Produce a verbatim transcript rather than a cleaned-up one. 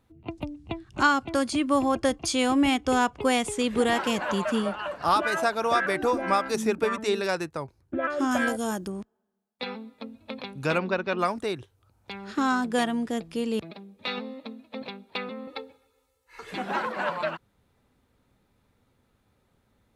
आप तो जी बहुत अच्छे हो, मैं तो आपको ऐसे ही बुरा कहती थी। आप ऐसा करो, आप बैठो, मैं आपके सिर पे भी तेल लगा देता हूँ। हाँ लगा दो। गरम कर कर लाऊं तेल? हाँ गरम करके ले।